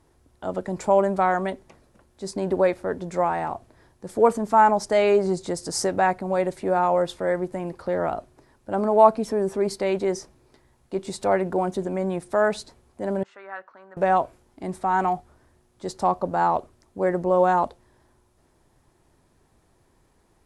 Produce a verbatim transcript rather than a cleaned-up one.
of a controlled environment. Just need to wait for it to dry out. The fourth and final stage is just to sit back and wait a few hours for everything to clear up. But I'm going to walk you through the three stages, get you started going through the menu first, then I'm going to show you how to clean the belt, and final, just talk about where to blow out.